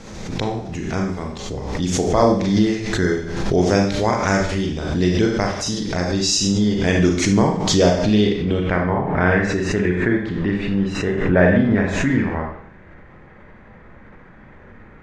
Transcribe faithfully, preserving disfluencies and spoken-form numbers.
donc du M vingt-trois. Il ne faut pas oublier qu'au vingt-trois avril, les deux parties avaient signé un document qui appelait notamment à un cessez-le-feu qui définissait la ligne à suivre